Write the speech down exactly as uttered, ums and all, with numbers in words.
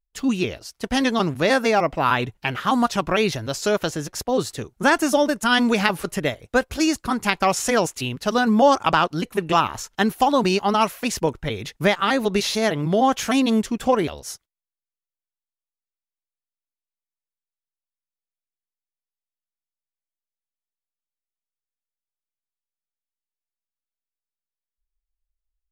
two years, depending on where they are applied and how much abrasion the surface is exposed to. That is all the time we have for today, but please contact our sales team to learn more about liquid glass and follow me on our Facebook page, where I will be sharing more training tutorials.